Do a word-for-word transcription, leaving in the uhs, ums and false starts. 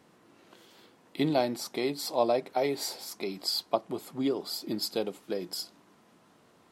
Inline skates are like ice skates but with wheels instead of blades.